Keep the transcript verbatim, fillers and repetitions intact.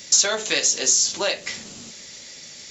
Surface is slick.